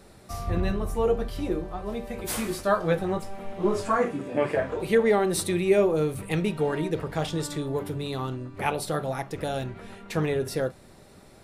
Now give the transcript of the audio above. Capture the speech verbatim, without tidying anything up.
And then let's load up a queue. Uh, let me pick a queue to start with, and let's let's try a few things. Okay. Here we are in the studio of M B Gordy, the percussionist who worked with me on Battlestar Galactica and Terminator the Sarah.